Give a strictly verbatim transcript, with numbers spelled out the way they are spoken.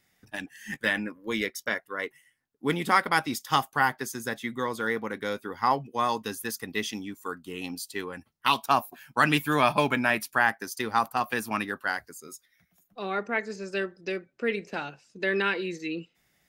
than, than we expect, right? When you talk about these tough practices that you girls are able to go through, how well does this condition you for games too? And how tough, run me through a Hoban Knights practice too. How tough is one of your practices? Oh, our practices, they're, they're pretty tough. They're not easy.